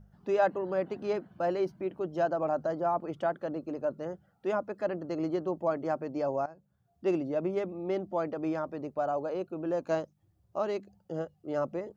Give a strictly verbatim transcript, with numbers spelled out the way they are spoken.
तो ये ऑटोमेटिक ये पहले स्पीड को ज़्यादा बढ़ाता है, जो आप स्टार्ट करने के लिए करते हैं। तो यहाँ पे करंट देख लीजिए, दो पॉइंट यहाँ पे दिया हुआ है, देख लीजिए। अभी ये मेन पॉइंट अभी यहाँ पे दिख पा रहा होगा, एक ब्लैक है और एक यहाँ पे